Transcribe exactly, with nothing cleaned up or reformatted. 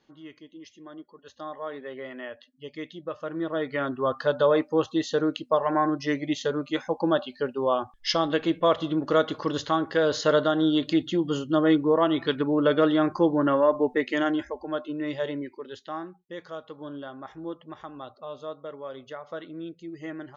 یەکێتی نیشتیمانی کوردستان ڕای دەگەیەنێت. یەکێتی بە فەرمی ڕایگەیاندووە کە داوای پۆستی سەرۆکی پەرلەمان و جێگیری سەرۆکی حکوومەتی کردووە. شاندەکەی پارتی دیموکراتی کوردستان کە سەردانی یەکێتی و بزوتنەوەی گۆڕانی کردبوو لەگەڵ یان کۆبوونەوە بۆ پێکێنانی حکوومەتی نوێی هەرێمی کوردستان پێک هاتبوون لە مەحموود محەممەد، ئازاد بەرواری، جعفەر ئیمینکی و هێمن